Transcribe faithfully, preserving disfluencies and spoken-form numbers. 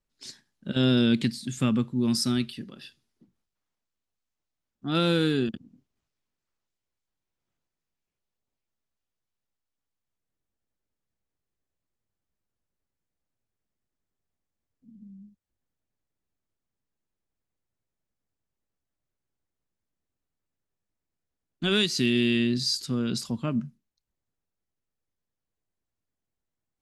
Euh, Kats- enfin, Bakugan en cinq, bref. Ouais, ouais, ouais, c'est c'est trop, c'est trop incroyable.